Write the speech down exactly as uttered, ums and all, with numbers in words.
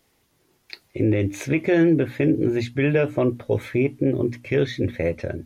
In den Zwickeln befinden sich Bilder von Propheten und Kirchenvätern.